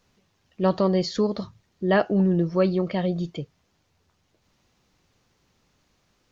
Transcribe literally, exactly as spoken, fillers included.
L'entendait sourdre là où nous ne voyions qu'aridité.